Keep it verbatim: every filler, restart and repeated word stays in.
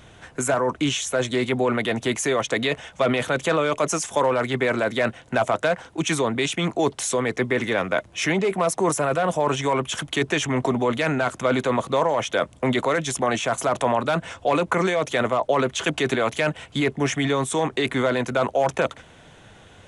Zarur ish stajiga ega bo'lmagan keksa yoshdagi va mehnatga layoqatsiz fuqarolarga beriladigan nafaqa uch yuz o'n besh ming o'ttiz so'm etib belgilandi. Shuningdek, mazkur sanadan xorijga olib chiqib ketish mumkin bo'lgan naqd valyuta miqdori oshdi. Unga ko'ra, jismoniy shaxslar tomonidan olib kirilayotgan va olib chiqib ketilayotgan yetmish million so'm ekvivalentidan ortiq